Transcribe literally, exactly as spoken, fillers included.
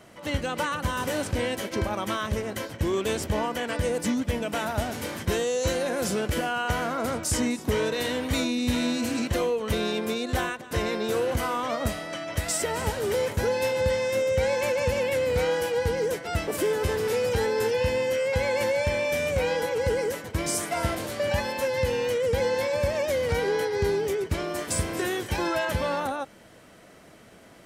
Think about I just can't get you out of my head. Well, this morning I get to think about there's a dark secret in me. Don't leave me locked in your heart. Set me free. I feel the need of me. Set me free. Stay forever.